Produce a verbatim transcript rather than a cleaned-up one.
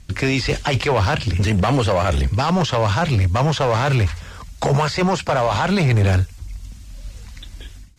que dice hay que bajarle. Sí, vamos a bajarle. Vamos a bajarle, vamos a bajarle. ¿Cómo hacemos para bajarle, general?